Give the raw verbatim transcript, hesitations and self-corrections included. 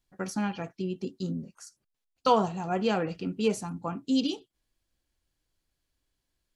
Personal Reactivity Index. Todas las variables que empiezan con I R I